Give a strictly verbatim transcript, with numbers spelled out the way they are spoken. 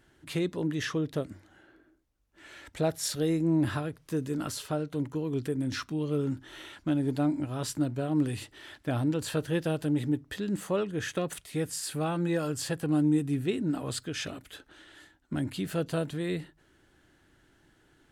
Cape um die Schultern. Platzregen harkte den Asphalt und gurgelte in den Spurrillen. Meine Gedanken rasten erbärmlich. Der Handelsvertreter hatte mich mit Pillen vollgestopft. Jetzt war mir, als hätte man mir die Venen ausgeschabt. Mein Kiefer tat weh.